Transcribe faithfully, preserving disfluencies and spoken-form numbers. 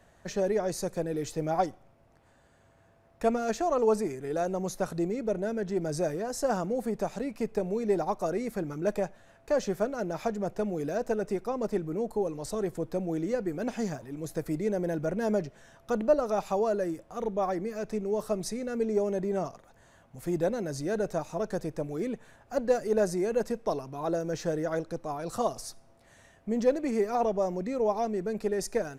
مشاريع السكن الاجتماعي. كما أشار الوزير إلى أن مستخدمي برنامج مزايا ساهموا في تحريك التمويل العقاري في المملكة، كاشفا أن حجم التمويلات التي قامت البنوك والمصارف التمويلية بمنحها للمستفيدين من البرنامج قد بلغ حوالي أربعمائة وخمسين مليون دينار، مفيدا أن زيادة حركة التمويل أدى إلى زيادة الطلب على مشاريع القطاع الخاص. من جانبه أعرب مدير عام بنك الإسكان